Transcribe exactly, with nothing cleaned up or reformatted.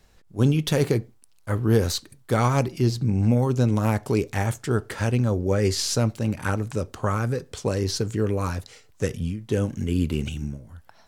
When you take a, a risk, God is more than likely, after cutting away something out of the private place of your life that you don't need anymore,